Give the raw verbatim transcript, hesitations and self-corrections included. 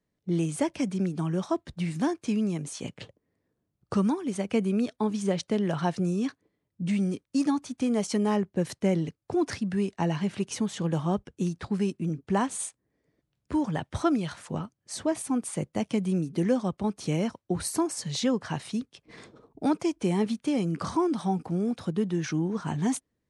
Les académies dans l'Europe du vingt et unième siècle. Comment les académies envisagent-elles leur avenir ? D'une identité nationale peuvent-elles contribuer à la réflexion sur l'Europe et y trouver une place ? Pour la première fois, soixante-sept académies de l'Europe entière, au sens géographique, ont été invitées à une grande rencontre de deux jours à l'Institut